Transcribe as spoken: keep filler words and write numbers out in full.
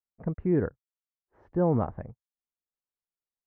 Computer. Still nothing.